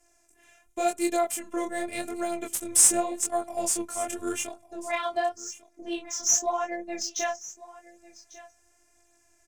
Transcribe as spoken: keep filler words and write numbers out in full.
But the adoption program and the roundups themselves are also controversial. The roundups lead to slaughter. There's just